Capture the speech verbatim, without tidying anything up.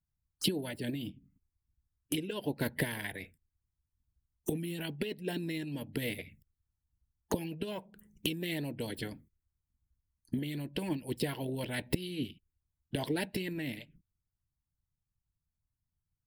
ci owacho ni iloko kakare omira bed lanen maber kong dok ineno doco. Min oton ochako wot atir dok latine